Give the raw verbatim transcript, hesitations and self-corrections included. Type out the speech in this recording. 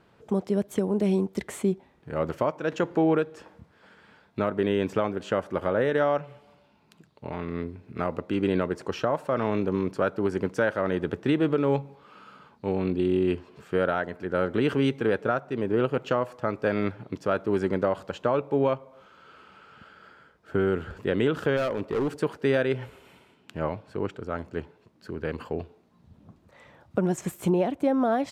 die Motivation dahinter gewesen? Ja, der Vater hat schon gebaut. Dann bin ich ins landwirtschaftliche Lehrjahr. Und nebenbei bin ich noch ein bisschen arbeiten. Und im zweitausendzehn habe ich den Betrieb übernommen. Und ich führe eigentlich da gleich weiter wie Tretti mit Milchwirtschaft. Haben dann im zweitausendacht einen Stall gebaut für die Milchkühe und die Aufzuchttiere. Ja, so ist das eigentlich zu dem gekommen. Und was fasziniert dich am meisten?